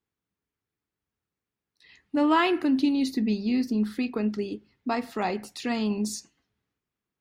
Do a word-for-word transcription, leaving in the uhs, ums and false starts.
The line continues to be used infrequently by freight trains.